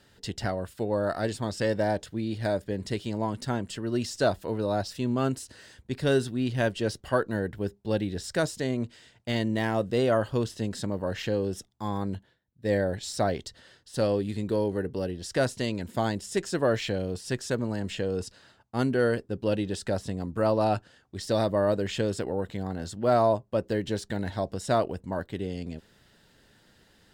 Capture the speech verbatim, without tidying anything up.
to Tower four. I just want to say that we have been taking a long time to release stuff over the last few months because we have just partnered with Bloody Disgusting, and now they are hosting some of our shows on their site. So you can go over to Bloody Disgusting and find six of our shows, six Seven Lamb shows, under the Bloody Disgusting umbrella. We still have our other shows that we're working on as well, but they're just going to help us out with marketing.